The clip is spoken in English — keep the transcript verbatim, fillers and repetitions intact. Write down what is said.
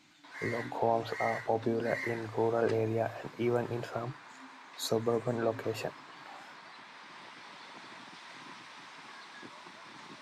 Log homes are popular in rural areas and even in some suburban locations.